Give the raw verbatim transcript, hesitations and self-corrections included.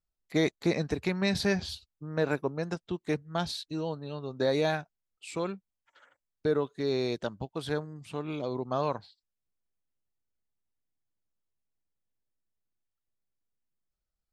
¿Qué, qué- entre qué meses me recomiendas tú que es más idóneo, donde haya sol, pero que tampoco sea un sol abrumador?